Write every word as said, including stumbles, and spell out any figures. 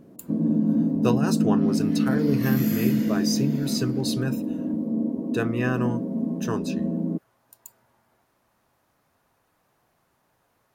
The last one was entirely handmade by senior cymbalsmith Damiano Tronci.